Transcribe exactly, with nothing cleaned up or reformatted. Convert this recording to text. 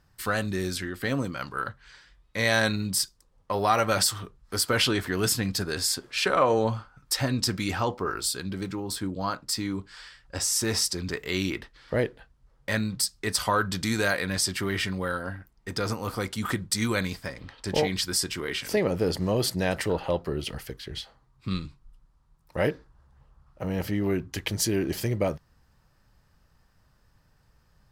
friend is or your family member. And a lot of us, especially if you're listening to this show, tend to be helpers, individuals who want to assist and to aid. Right. And it's hard to do that in a situation where it doesn't look like you could do anything to well, change the situation. Think about this. Most natural helpers are fixers. Hmm. Right? I mean, if you were to consider, if you think about